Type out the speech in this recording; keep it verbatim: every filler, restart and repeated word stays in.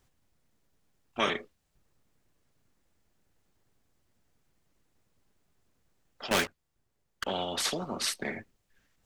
はい。はい。ああ、そうなんですね。